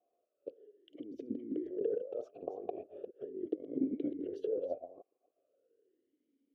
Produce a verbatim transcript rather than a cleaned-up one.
Außerdem beherbergt das Gebäude eine Bar und ein Restaurant.